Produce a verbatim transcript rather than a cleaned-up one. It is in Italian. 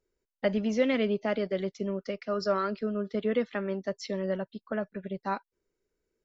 La divisione ereditaria delle tenute causò anche un'ulteriore frammentazione della piccola proprietà.